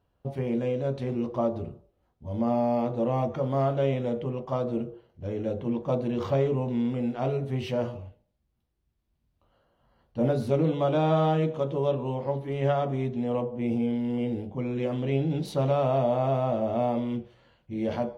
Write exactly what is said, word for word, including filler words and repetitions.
في ليلة القدر وما أدراك ما ليلة القدر ليلة القدر خير من ألف شهر تنزل الملائكة والروح فيها بإذن ربهم من كل أمر سلام هي حتى